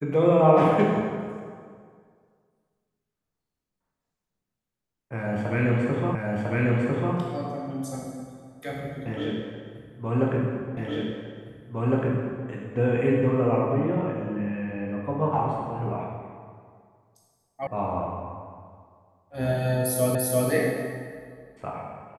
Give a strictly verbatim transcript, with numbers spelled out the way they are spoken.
الدولة العربية. آه ثمانية مصطفى، آه ثمانية مصطفى. اه تمام صح. كمل. ماشي. بقول لك الد- ماشي. بقول لك الد- الد- ايه الدولة العربية اللي لقبها عروس البحر الأحمر؟ اه. آه السعودية. صح.